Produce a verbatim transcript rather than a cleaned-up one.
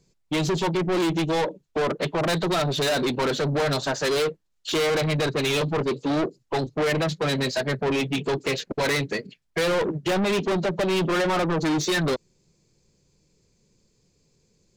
y ese choque político por, es correcto con la sociedad y por eso es bueno, o sea, se ve chévere, es entretenido porque tú concuerdas con el mensaje político que es coherente. Pero ya me di cuenta cuál es mi problema, lo que estoy diciendo.